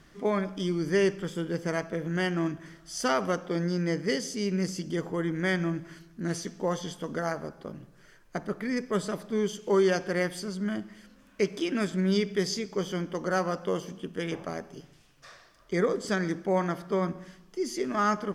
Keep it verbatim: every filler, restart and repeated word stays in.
Λοιπόν, οι Ιουδαίοι προς τον τεθεραπευμένον Σάββατον είναι δες είναι συγκεχωρημένον να σηκώσεις τον κράβατον. Απεκρίθη προς αυτούς ο ιατρεύσας με, εκείνος μη είπε σήκωσον τον κράβατό σου και περιπάτη. Ερώτησαν λοιπόν αυτόν, τι είναι ο άνθρωπος